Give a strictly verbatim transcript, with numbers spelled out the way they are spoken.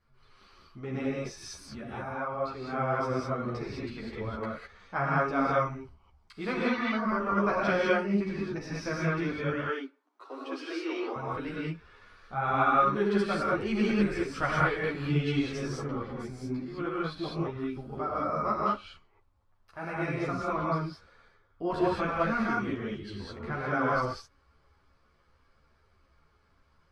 minutes, yeah, an hour, two hours, however it takes you to get to work. And um, you don't really remember that journey, you didn't necessarily do it very consciously or mindfully. Um, just like, even even if it's traffic and you use some points, you would have just not really thought about that much. And again, sometimes autopilot can be really useful. It can allow us